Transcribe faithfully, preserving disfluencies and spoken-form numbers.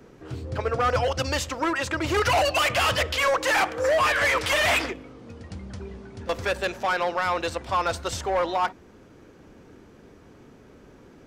Coming around. Oh, the missed root is going to be huge. Oh my god, the Q-tip! What? Are you kidding? The fifth and final round is upon us. The score locked.